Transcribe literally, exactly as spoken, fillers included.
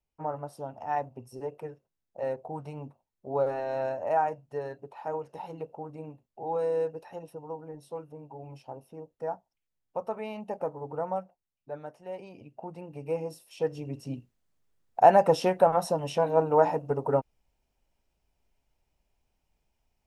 عمر مثلا قاعد بتذاكر آه، كودينج، وقاعد آه، بتحاول تحل كودينج وبتحل في بروبلم سولفينج ومش عارف ايه وبتاع. فطبيعي انت كبروجرامر لما تلاقي الكودينج جاهز في شات جي بي تي. انا كشركة مثلا مشغل واحد بروجرامر